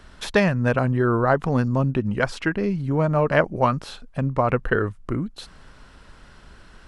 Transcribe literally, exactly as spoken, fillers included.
Understand that on your arrival in London yesterday, you went out at once and bought a pair of boots.